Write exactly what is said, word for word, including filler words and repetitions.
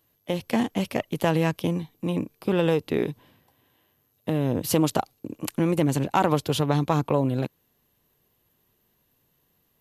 ehkä, ehkä Italiakin, niin kyllä löytyy ö, semmoista, no miten mä sanon, arvostus on vähän paha klounille.